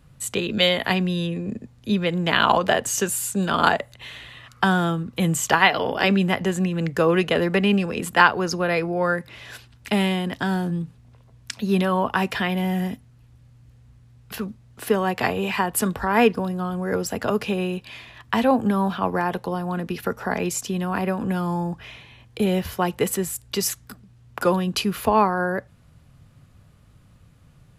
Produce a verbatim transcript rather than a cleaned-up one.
statement. I mean, even now, that's just not um, in style. I mean, that doesn't even go together. But anyways, that was what I wore. And, um, you know, I kind of f- feel like I had some pride going on where it was like, okay, I don't know how radical I want to be for Christ. You know, I don't know if like this is just going too far.